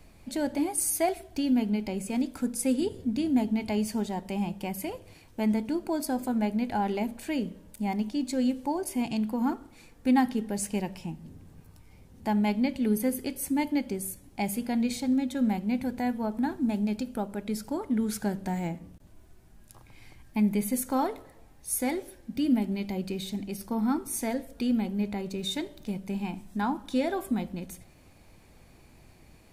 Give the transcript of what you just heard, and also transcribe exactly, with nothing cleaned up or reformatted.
जो होते हैं सेल्फ डीमैग्नेटाइज, यानी खुद से ही डीमैग्नेटाइज हो जाते हैं। कैसे? When the two poles of a magnet are left free, यानी कि जो ये पोल्स हैं इनको हम बिना कीपर्स के रखें। The magnet loses it's magnetism, ऐसी कंडीशन में जो मैग्नेट होता है वो अपना मैग्नेटिक प्रॉपर्टीज को लूज करता है। And this is called self demagnetisation, इसको हम सेल्फ डीमैग्नेटाइजेशन कहते हैं। Now care of magnets,